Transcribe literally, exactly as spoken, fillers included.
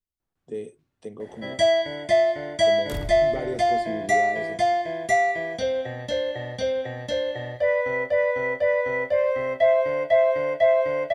de, tengo como, como varias posibilidades.